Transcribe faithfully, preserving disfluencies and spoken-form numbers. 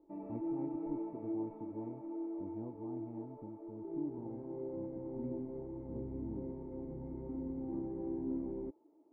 I tried to push the device away. He held my hand, and for a few moments, the screen was smooth.